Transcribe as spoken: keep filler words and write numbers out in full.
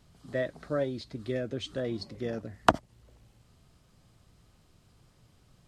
that prays together stays together.